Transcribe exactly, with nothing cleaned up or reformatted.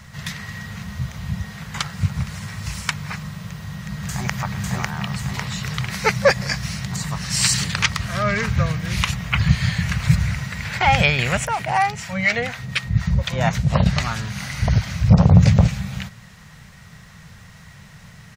I ain't fucking throwing arrows. Bullshit. That's fucking stupid. Oh, it is dumb, dude. Hey, what's up, guys? Oh, your name? Yeah, come on.